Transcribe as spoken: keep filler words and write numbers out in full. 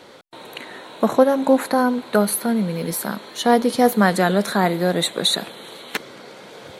با خودم گفتم داستانی می نویسم. شاید یکی از مجلات خریدارش باشه.